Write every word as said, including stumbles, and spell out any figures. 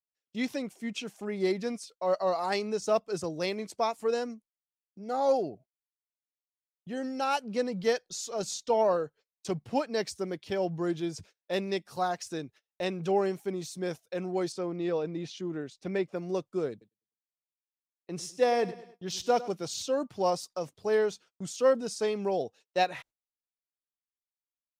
Do you think future free agents are, are eyeing this up as a landing spot for them? No. You're not going to get a star to put next to Mikal Bridges and Nick Claxton and Dorian Finney-Smith and Royce O'Neal and these shooters to make them look good. Instead, you're stuck with a surplus of players who serve the same role, that